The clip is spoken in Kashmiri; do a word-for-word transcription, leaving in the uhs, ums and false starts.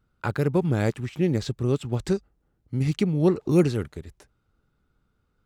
اگر بہٕ میچ وٕچھنہِ نیصف رٲژ وۄتھہٕ مےٚ ہیٚکہ مول ٲڈ زٲڈ کٔرتھ۔